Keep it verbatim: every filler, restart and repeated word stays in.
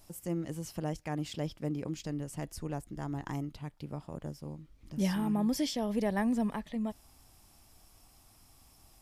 Trotzdem ist es vielleicht gar nicht schlecht, wenn die Umstände es halt zulassen, da mal einen Tag die Woche oder so. Ja, man muss sich ja auch wieder langsam akklimatisieren.